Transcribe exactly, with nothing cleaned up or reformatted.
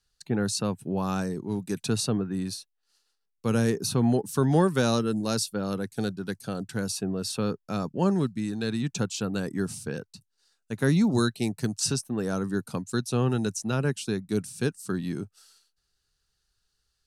asking ourselves why. We'll get to some of these. But I so more, for more valid and less valid, I kind of did a contrasting list. So uh, one would be, Annetta, you touched on that, you're fit. Like, are you working consistently out of your comfort zone and it's not actually a good fit for you?